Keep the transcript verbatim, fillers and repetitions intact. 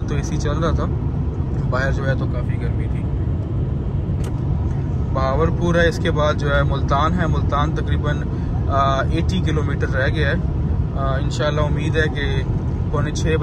तो एसी चल रहा था, बाहर जो है तो काफ़ी गर्मी थी। बहावलपुर है, इसके बाद जो है मुल्तान है। मुल्तान तकरीबन अस्सी किलोमीटर रह गया है। इंशाल्लाह उम्मीद है कि पौने छः